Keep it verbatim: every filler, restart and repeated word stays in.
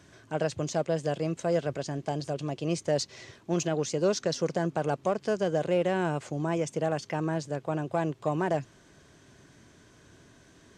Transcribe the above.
Els responsables de Renfe i els representants dels maquinistes, uns negociadors que surten per la porta de darrere a fumar i a estirar les cames de quan en quan, com ara.